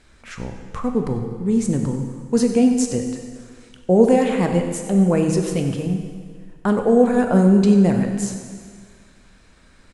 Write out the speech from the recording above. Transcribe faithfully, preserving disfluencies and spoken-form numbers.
Probable, reasonable, was against it. All their habits and ways of thinking, and all her own demerits.